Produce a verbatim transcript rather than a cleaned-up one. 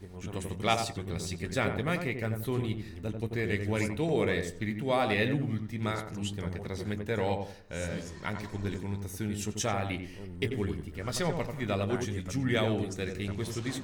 piuttosto classico e classicheggiante, ma anche canzoni dal potere guaritore, spirituali. È l'ultima, l'ultima che trasmetterò, eh, anche con delle connotazioni sociali e politiche. Ma siamo partiti dalla voce di Julia Holter, che in questo disco